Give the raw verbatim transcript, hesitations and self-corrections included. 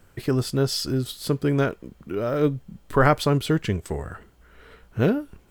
ridiculousness is something that uh, perhaps I'm searching for. Huh?